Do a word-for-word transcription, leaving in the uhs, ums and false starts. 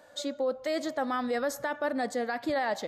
પોતે જ તમામ વ્યવસ્થા પર નજર રાખી રહ્યા છે।